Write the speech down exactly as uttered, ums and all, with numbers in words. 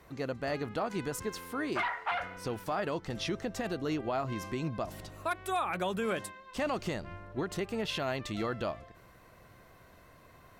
get a bag of doggy biscuits free, so Fido can chew contentedly while he's being buffed. Hot dog, I'll do it. Kennelkin, we're taking a shine to your dog.